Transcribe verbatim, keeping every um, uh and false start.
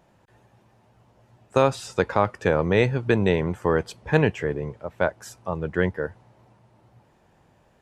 Thus, the cocktail may have been named for its "penetrating" effects on the drinker.